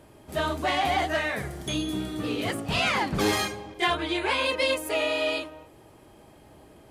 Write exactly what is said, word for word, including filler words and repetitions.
The weather thing is in W A B C.